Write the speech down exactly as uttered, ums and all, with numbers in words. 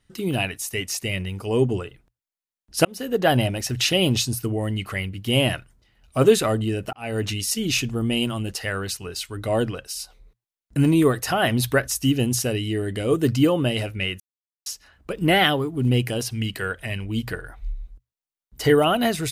the United States' standing globally. Some say the dynamics have changed since the war in Ukraine began. Others argue that the I R G C should remain on the terrorist list regardless. In the New York Times, Bret Stephens said a year ago, the deal may have made sense, but now it would make us meeker and weaker. Tehran has